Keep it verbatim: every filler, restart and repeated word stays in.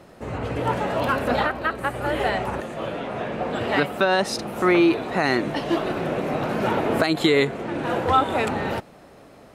The first free pen. Thank you. Welcome.